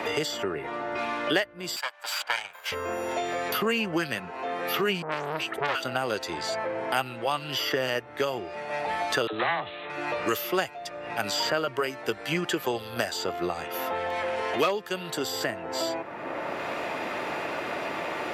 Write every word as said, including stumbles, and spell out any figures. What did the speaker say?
history. Let me set the stage. Three women, three unique personalities, and one shared goal: to laugh, reflect, and celebrate the beautiful mess of life. Welcome to Sense.